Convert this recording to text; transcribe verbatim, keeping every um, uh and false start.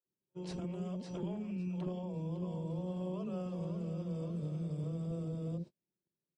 تنعم دارد